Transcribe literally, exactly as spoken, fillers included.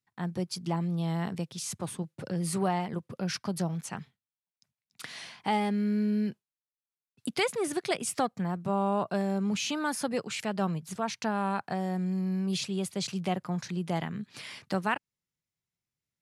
być dla mnie w jakiś sposób złe lub szkodzące. Um, I to jest niezwykle istotne, bo y, musimy sobie uświadomić, zwłaszcza y, jeśli jesteś liderką czy liderem, to warto